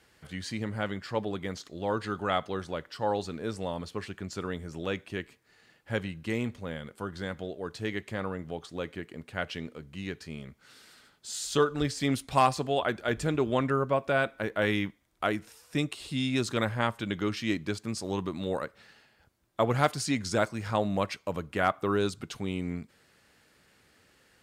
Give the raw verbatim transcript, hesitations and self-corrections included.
Do you see him having trouble against larger grapplers like Charles and Islam, especially considering his leg kick heavy game plan? For example, Ortega countering Volk's leg kick and catching a guillotine. Certainly seems possible. I, I tend to wonder about that. I I, I think he is going to have to negotiate distance a little bit more. I, I would have to see exactly how much of a gap there is between